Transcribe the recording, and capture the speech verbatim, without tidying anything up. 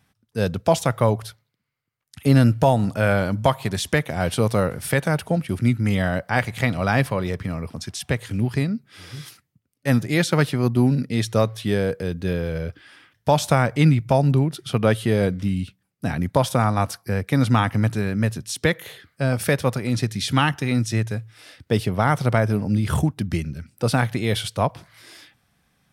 uh, de pasta kookt. In een pan uh, bak je de spek uit, zodat er vet uitkomt. Je hoeft niet meer, eigenlijk geen olijfolie heb je nodig, want er zit spek genoeg in. Mm-hmm. En het eerste wat je wil doen, is dat je uh, de pasta in die pan doet, zodat je die, nou, die pasta laat uh, kennismaken met, de, met het spekvet uh, wat erin zit, die smaak erin zitten. Een beetje water erbij te doen om die goed te binden. Dat is eigenlijk de eerste stap.